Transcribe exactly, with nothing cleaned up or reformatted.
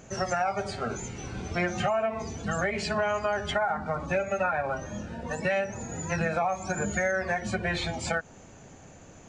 From Abbotsford. We have taught them to race around our track on Denman Island, and then it is off to the fair and exhibition circuit.